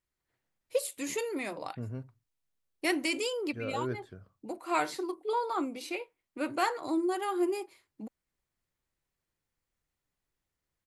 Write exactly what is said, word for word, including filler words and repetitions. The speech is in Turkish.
Hiç düşünmüyorlar. Hı hı. Yani dediğin gibi Ya yani evet ya. bu karşılıklı olan bir şey ve ben onlara hani